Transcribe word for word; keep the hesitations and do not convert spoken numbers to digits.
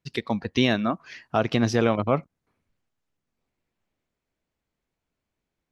y que competían, ¿no? A ver quién hacía algo mejor.